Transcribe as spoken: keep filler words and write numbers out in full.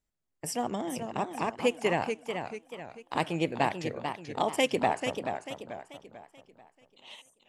It's not mine. Not I, mine. I picked I, it up. I picked it up. I can give it back to her. I'll take it back. Take it back. Take it back. Take it back.